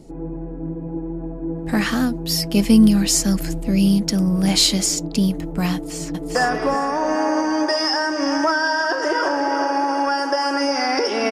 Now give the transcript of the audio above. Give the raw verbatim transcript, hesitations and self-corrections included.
Perhaps giving yourself three delicious deep breaths.